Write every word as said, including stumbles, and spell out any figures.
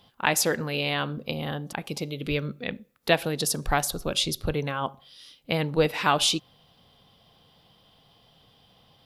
I certainly am. And I continue to be definitely just impressed with what she's putting out and with how she